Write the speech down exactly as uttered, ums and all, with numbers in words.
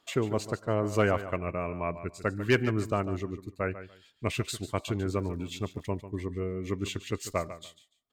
Czy u Was taka zajawka na Real Madryt? Tak w jednym zdaniu, żeby tutaj naszych słuchaczy nie zanudzić na początku, żeby, żeby się przedstawić.